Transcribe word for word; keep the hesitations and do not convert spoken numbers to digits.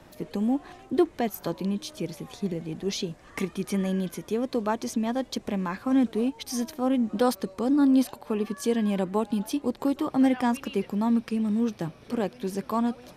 му до петстотин и четиридесет хиляди души. Критици на инициативата обаче смятат, че премахването й ще затвори достъпа на ниско квалифицирани работници, от които американската икономика има нужда. Проектозаконът